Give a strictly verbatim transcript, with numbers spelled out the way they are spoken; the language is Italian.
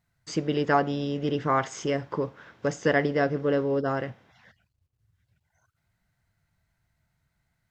possibilità di, di rifarsi, ecco, questa era l'idea che volevo dare.